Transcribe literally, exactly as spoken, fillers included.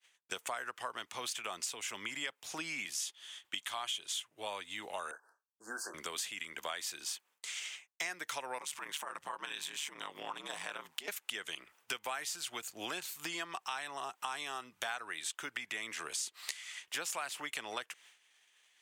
The fire department posted on social media, please be cautious while you are using those heating devices. And the Colorado Springs Fire Department is issuing a warning ahead of gift giving. Devices with lithium-ion batteries could be dangerous. Just last week, an electric